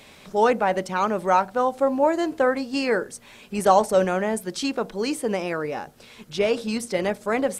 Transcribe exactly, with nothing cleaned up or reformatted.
Employed by the town of Rockville for more than thirty years. He's also known as the chief of police in the area. Jay Houston, a friend of